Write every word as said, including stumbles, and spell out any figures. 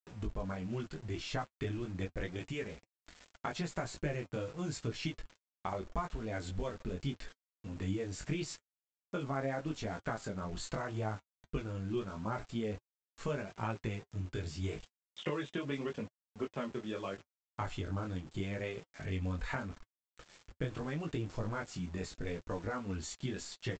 după mai mult de șapte luni de pregătire. Acesta spere că, în sfârșit, al patrulea zbor plătit, unde e înscris, îl va readuce acasă în Australia până în luna martie, fără alte întârzieri. Story still being written. Good time to be alive. Afirma în încheiere Raymond Han. Pentru mai multe informații despre programul Skills Check